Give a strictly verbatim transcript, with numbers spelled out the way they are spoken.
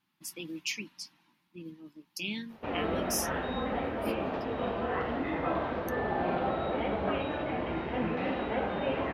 As they retreat, leaving only Dan, Alex, and Garfield.